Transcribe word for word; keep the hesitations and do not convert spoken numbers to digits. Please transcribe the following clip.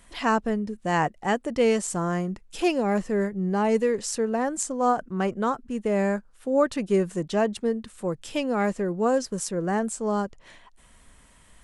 It happened that at the day assigned, King Arthur neither Sir Launcelot might not be there for to give the judgment, for King Arthur was with Sir Launcelot,